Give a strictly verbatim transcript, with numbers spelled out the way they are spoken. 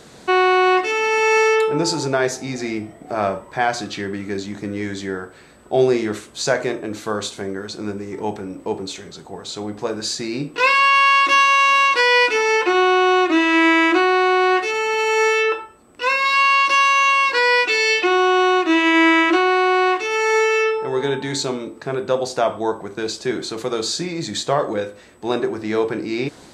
And this is a nice easy uh, passage here because you can use your only your second and first fingers and then the open open strings, of course. So we play the C, and we're going to do some kind of double stop work with this too. So for those C's you start with, blend it with the open E.